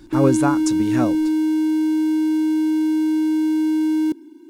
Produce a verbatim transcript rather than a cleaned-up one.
How is that to be helped?